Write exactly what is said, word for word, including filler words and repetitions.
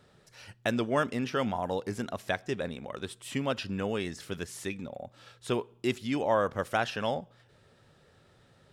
And the warm intro model isn't effective anymore. There's too much noise for the signal. So if you are a professional,